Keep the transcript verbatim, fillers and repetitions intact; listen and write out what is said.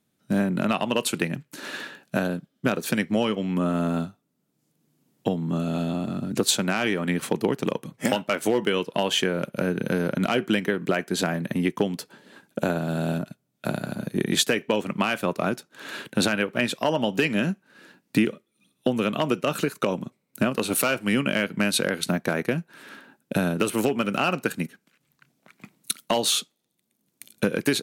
En nou, allemaal dat soort dingen. Uh, ja, dat vind ik mooi om, uh, om uh, dat scenario in ieder geval door te lopen. Ja. Want bijvoorbeeld als je uh, uh, een uitblinker blijkt te zijn en je komt... Uh, uh, je steekt boven het maaiveld uit, dan zijn er opeens allemaal dingen die onder een ander daglicht komen. Ja, want als er vijf miljoen er- mensen ergens naar kijken, uh, dat is bijvoorbeeld met een ademtechniek. Als uh, het is